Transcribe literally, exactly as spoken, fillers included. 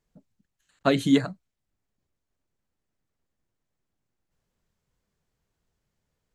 タイヤ。